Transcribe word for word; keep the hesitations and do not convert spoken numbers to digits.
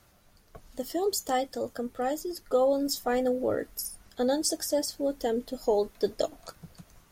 The film's title comprises Gowan's final words, an unsuccessful attempt to hold the dog.